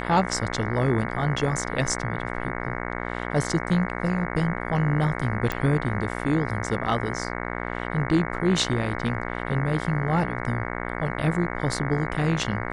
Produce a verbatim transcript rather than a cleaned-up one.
have such a low and unjust estimate of people as to think they are bent on nothing but hurting the feelings of others, and depreciating and making light of them on every possible occasion.